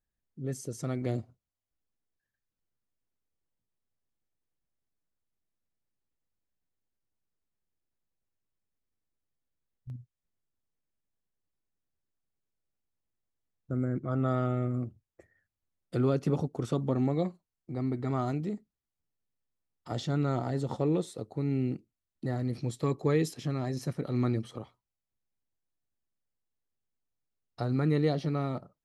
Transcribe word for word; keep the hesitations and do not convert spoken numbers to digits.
لسه السنة الجاية. تمام. أنا دلوقتي باخد كورسات برمجة جنب الجامعة عندي، عشان أنا عايز أخلص أكون يعني في مستوى كويس، عشان أنا عايز أسافر ألمانيا بصراحة. ألمانيا ليه؟ عشان أنا